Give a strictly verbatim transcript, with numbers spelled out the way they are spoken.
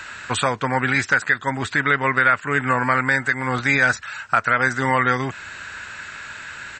los automovilistas que el combustible volverá a fluir normalmente en unos días a través de un oleoducto.